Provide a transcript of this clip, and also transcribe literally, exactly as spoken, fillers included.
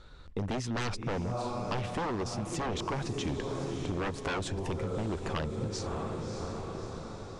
In these last moments, I feel the sincerest gratitude towards those who think of me with kindness.